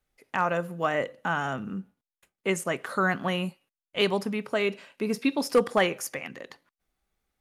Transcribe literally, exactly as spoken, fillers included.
out of what um, is like currently able to be played, because people still play expanded.